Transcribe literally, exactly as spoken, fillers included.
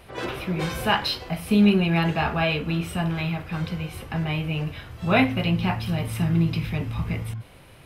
through such a seemingly roundabout way, we suddenly have come to this amazing work that encapsulates so many different pockets.